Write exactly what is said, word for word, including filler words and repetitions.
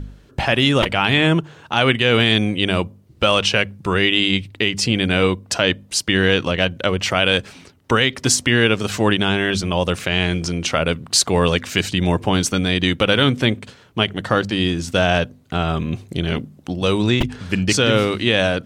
petty like I am, I would go in, you know, Belichick, Brady, eighteen and oh type spirit. Like I, I would try to break the spirit of the 49ers and all their fans and try to score like fifty more points than they do. But I don't think Mike McCarthy is that, um, you know, lowly. Vindictive. So, yeah,